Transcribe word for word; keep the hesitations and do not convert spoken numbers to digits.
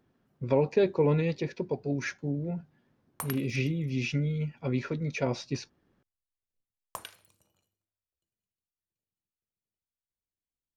Velké kolonie těchto papoušků žijí v jižní a východní části Spojených států.